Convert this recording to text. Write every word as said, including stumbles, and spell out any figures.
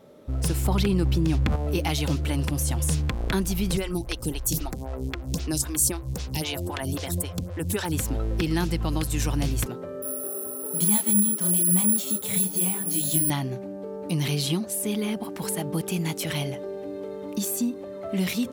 se forger une opinion et agir en pleine conscience, individuellement et collectivement. Notre mission, agir pour la liberté, le pluralisme et l'indépendance du journalisme. Bienvenue dans les magnifiques rivières du Yunnan, une région célèbre pour sa beauté naturelle. Ici, le rythme